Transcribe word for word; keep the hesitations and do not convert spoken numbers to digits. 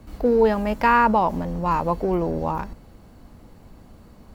กูยังไม่กล้าบอกมันว่าว่ากูรู้อะ